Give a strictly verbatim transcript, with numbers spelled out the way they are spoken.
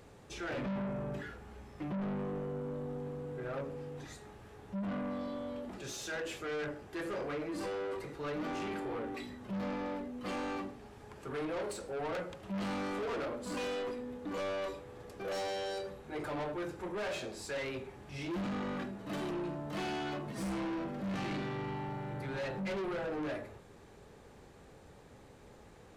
String. You know, just, just search for different ways to play the G chord. Three notes or four notes. And then come up with progressions. Say G, E, C, D. Do that anywhere in the neck.